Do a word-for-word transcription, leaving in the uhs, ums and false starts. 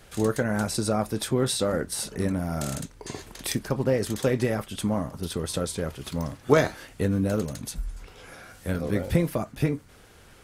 working our asses off. The tour starts in a two, couple days. We play day after tomorrow. The tour starts day after tomorrow. Where? In the Netherlands. In a big right. pink, pink